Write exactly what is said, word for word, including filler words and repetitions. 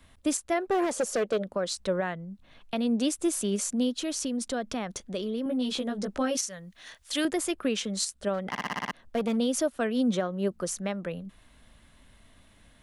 Distemper has a certain course to run, and in this disease, nature seems to attempt the elimination of the poison through the secretions thrown by the nasopharyngeal mucous membrane.